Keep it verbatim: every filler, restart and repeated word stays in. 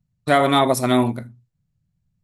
O sea, no va a pasar nunca.